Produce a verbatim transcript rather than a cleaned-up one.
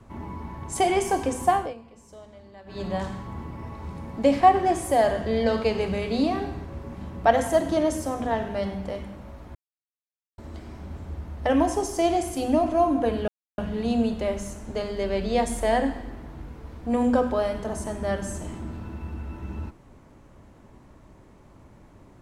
Ser eso que saben que son en la vida. Dejar de ser lo que deberían para ser quienes son realmente. Hermosos seres, si no rompen los límites del debería ser, nunca pueden trascenderse.